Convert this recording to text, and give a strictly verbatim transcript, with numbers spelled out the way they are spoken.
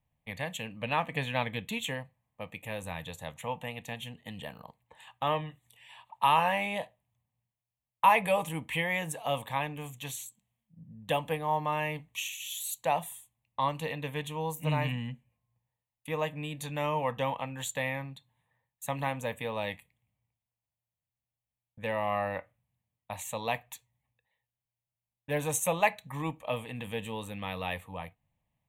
paying attention, but not because you're not a good teacher, but because I just have trouble paying attention in general. Um, I I go through periods of kind of just dumping all my stuff onto individuals that mm-hmm. I feel like need to know or don't understand. Sometimes I feel like there are a select there's a select group of individuals in my life who I